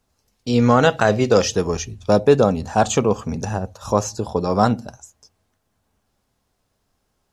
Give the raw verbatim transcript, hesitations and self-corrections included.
ایمان قوی داشته باشید و بدانید هرچه رخ میدهد خواست خداوند است.